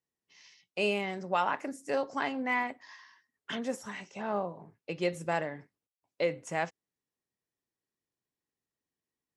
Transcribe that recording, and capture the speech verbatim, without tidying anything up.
And while I can still claim that, I'm just like, yo, it gets better. It definitely